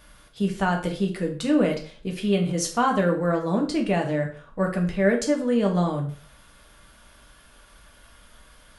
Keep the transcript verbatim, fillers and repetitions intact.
He thought that he could do it if he and his father were alone together or comparatively alone.